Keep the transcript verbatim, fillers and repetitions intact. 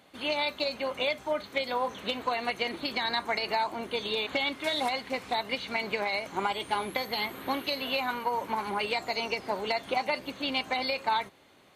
ये है कि जो एयरपोर्ट्स पे लोग जिनको इमरजेंसी जाना पड़ेगा उनके लिए सेंट्रल हेल्थ एस्टेब्लिशमेंट जो है हमारे काउंटर्स हैं उनके लिए हम वो मुहैया करेंगे सहूलत कि अगर किसी ने पहले कार्ड